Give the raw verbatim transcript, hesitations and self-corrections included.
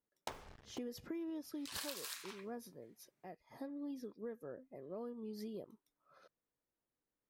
She was previously poet-in-residence at Henley's River and Rowing Museum.